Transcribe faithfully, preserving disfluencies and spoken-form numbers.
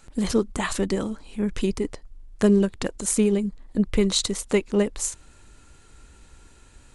"Little daffodil," he repeated, then looked at the ceiling and pinched his thick lips.